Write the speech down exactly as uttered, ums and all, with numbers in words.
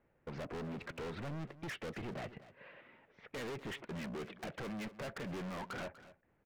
запомнить, кто звонит и что передать. Скажите что-нибудь, а то мне так одиноко.